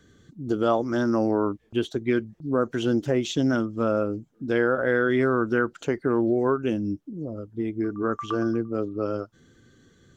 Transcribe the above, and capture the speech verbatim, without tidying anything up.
development or just a good representation of uh, their area or their particular ward, and uh, be a good representative of uh,